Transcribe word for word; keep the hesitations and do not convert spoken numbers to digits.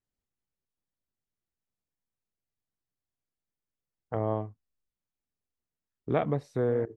اه لا بس